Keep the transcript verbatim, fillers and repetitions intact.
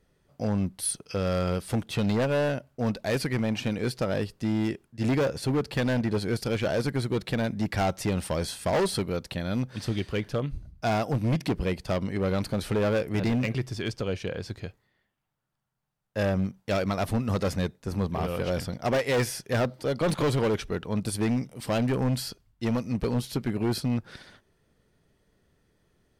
und äh, Funktionäre und Eishockey-Menschen in Österreich, die die Liga so gut kennen, die das österreichische Eishockey so gut kennen, die K C und V S V so gut kennen. Und so geprägt haben. Äh, und mitgeprägt haben über ganz, ganz viele Jahre. Wie ja, den, eigentlich das österreichische Eishockey. Ähm, ja, ich meine, erfunden hat er es nicht, das muss man ja, auch fair sagen. Aber er, ist, er hat eine ganz große Rolle gespielt und deswegen freuen wir uns, jemanden bei uns zu begrüßen,